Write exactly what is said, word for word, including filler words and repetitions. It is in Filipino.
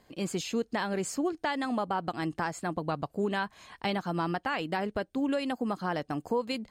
Insishoot na ang resulta ng mababang antas ng pagbabakuna ay nakamamatay dahil patuloy na kumakalat ng COVID